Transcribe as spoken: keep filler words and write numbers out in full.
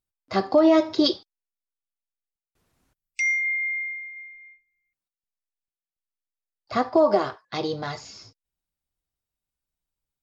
たこ焼き。たこがあります。